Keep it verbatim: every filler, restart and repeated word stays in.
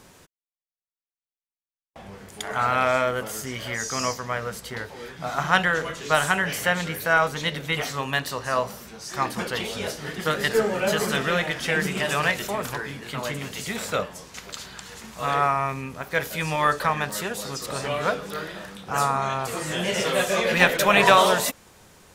Uh, let's see here, going over my list here. Uh, one hundred, about one hundred seventy thousand individual mental health consultations. So it's just a really good charity to donate for, and hope you continue to do so. Um, I've got a few more comments here, so let's go ahead and do it. Uh, we have twenty dollars